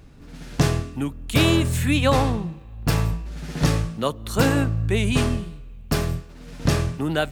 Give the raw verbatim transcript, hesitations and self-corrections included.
Nous qui fuyons notre pays, nous n'avions